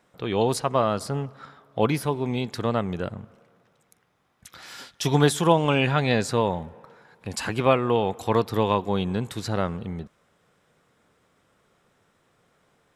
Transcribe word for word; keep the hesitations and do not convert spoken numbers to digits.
또 여호사밧은 어리석음이 드러납니다. 죽음의 수렁을 향해서 자기 발로 걸어 들어가고 있는 두 사람입니다.